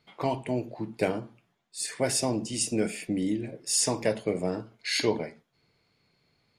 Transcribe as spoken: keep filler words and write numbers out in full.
Canton Coutain, soixante-dix-neuf mille cent quatre-vingts Chauray